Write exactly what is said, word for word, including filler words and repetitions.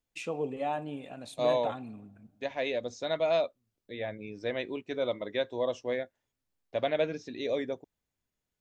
شغل يعني انا سمعت اه عنه. دي حقيقة. بس انا بقى يعني زي ما يقول كده لما رجعت ورا شوية، طب انا بدرس الاي اي ده